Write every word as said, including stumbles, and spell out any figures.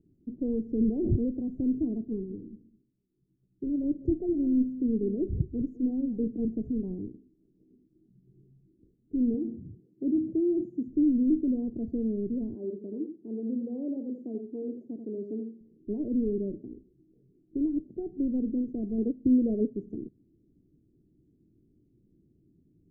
ഫോഴ്സിൻ്റെ ഒരു പ്രസൻസ് അവിടെ കാണണം. പിന്നെ വെർട്ടിക്കൽ വിങ് സ്പീഡിൽ ഒരു സ്മോൾ ഡിഫറൻസസ് ഉണ്ടാകണം. പിന്നെ ഒരു pre existing week low pressure area ആയിരിക്കണം, അല്ലെങ്കിൽ ലോ ലെവൽ സൈക്ലോണിക് സർക്കുലേഷൻ ഉള്ള ഒരു ഏരിയ ആയിരിക്കണം. പിന്നെ upper ഡിവർജൻസ് about see level system.